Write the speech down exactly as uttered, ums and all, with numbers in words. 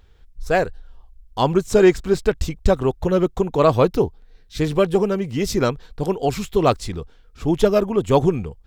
Sir, Amritsar এক্সপ্রেসটা ঠিকঠাক রক্ষণাবেক্ষণ করা হয় তো? শেষবার যখন আমি গিয়েছিলাম তখন অসুস্থ লাগছিল। শৌচাগারগুলো জঘন্য।